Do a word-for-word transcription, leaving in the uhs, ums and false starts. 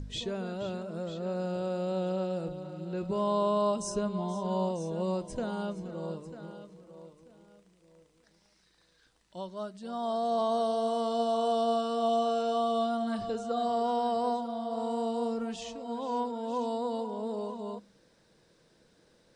شب لباس ماتم را آقا جان هزار شد